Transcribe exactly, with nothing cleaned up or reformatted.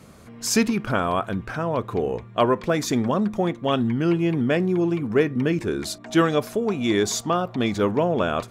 CitiPower and PowerCore are replacing one point one million manually read meters during a four-year smart meter rollout